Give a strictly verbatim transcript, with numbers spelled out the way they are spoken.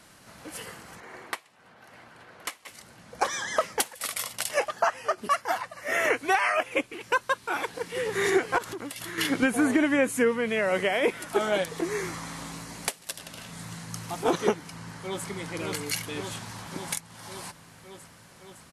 There we go! This is gonna be a souvenir, okay? Alright. What else can we hit out of this bitch?